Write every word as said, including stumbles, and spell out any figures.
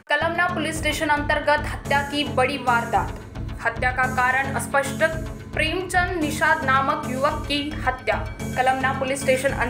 Kalamna police station अंतर्गत हत्या की बड़ी वारदात। हत्या का कारण अस्पष्ट। प्रेमचंद निषाद नामक युवक की हत्या। Kalamna police station